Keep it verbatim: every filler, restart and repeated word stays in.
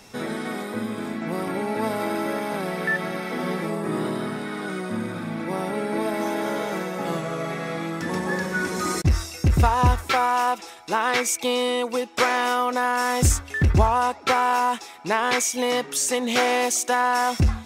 Five, five, light skin with brown eyes. Walk by, nice lips and hairstyle.